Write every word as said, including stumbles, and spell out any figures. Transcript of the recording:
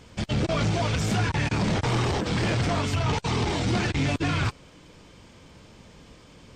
Boys want the sound. Here comes the